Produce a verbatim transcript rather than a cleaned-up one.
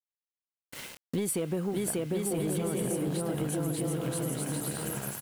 Vi ser behov. Vi ser behov. Vi ser behov.